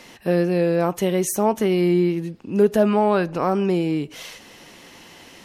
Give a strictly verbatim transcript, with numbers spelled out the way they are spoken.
euh, intéressantes, et notamment euh, un de mes